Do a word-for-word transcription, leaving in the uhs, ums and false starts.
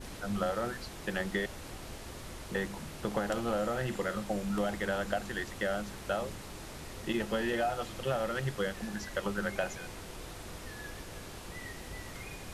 Los ladrones tenían que eh, coger a los ladrones y ponerlos como un lugar que era la cárcel, y ahí se quedaban sentados, y después llegaban los otros ladrones y podían como que sacarlos de la cárcel.